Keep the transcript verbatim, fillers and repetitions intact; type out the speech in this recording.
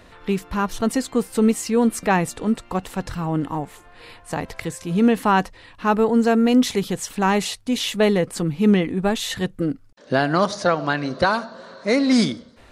rief Papst Franziskus zum Missionsgeist und Gottvertrauen auf. Seit Christi Himmelfahrt habe unser menschliches Fleisch die Schwelle zum Himmel überschritten. La nostra umanità è lì.